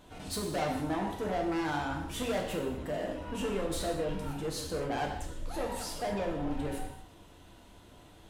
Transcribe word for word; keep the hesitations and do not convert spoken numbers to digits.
cudowną, która ma przyjaciółkę, żyją sobie od dwudziestu lat, są wspaniali ludzie.